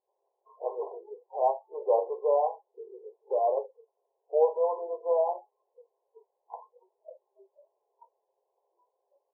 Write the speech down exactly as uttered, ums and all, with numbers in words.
And this is just past two beds of gas. This is a static four millimeter gas.